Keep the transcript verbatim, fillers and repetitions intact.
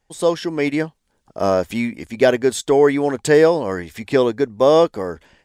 social media. Uh, if you if you got a good story you want to tell, or if you killed a good buck, or